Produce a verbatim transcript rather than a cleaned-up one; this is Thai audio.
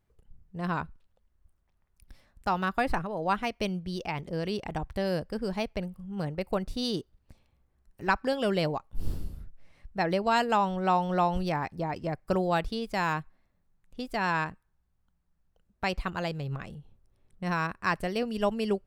นะคะต่อมาข้อที่สามเขาบอกว่าให้เป็น be an early adopter ก็คือให้เป็นเหมือนเป็นคนที่รับเรื่องเร็วๆอ่ะแบบเรียกว่าลองลองลองอย่าอย่าอย่ากลัวที่จะที่จะไปทำอะไรใหม่ๆนะคะอาจจะเรียกมีล้มมีลุก